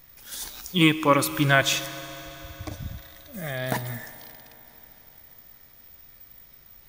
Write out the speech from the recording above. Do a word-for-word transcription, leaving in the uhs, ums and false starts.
i porozpinać